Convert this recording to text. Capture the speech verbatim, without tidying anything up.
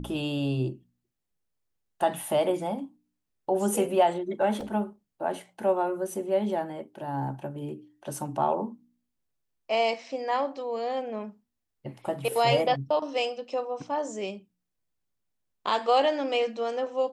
que tá de férias, né? Ou você Sim. viaja, eu acho, pro- eu acho provável você viajar, né, pra, pra ver, pra São Paulo, É, final do ano, época de eu ainda férias. tô vendo o que eu vou fazer. Agora, no meio do ano, eu vou